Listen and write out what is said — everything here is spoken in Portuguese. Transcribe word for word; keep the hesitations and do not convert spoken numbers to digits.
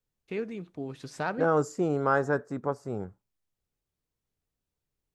cheio de imposto, sabe? Não, sim, mas é tipo assim.